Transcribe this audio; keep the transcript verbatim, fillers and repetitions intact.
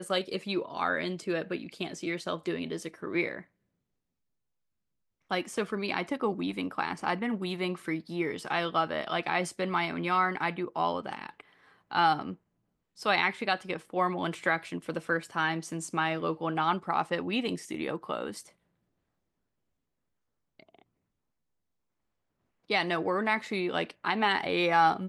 like if you are into it, but you can't see yourself doing it as a career. Like, so for me, I took a weaving class. I'd been weaving for years. I love it. Like, I spin my own yarn. I do all of that. Um, so I actually got to get formal instruction for the first time since my local nonprofit weaving studio closed. Yeah, no, we're actually, like, I'm at a, um,